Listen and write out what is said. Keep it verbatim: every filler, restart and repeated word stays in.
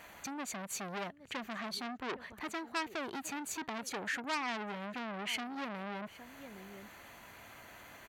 金的小企业，政府还宣布，它将花费一千七百九十万澳元用于商业能源。